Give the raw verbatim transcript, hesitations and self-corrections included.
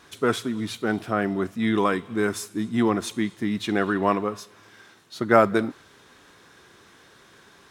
Especially we spend time with you like this, that you want to speak to each and every one of us. So God, then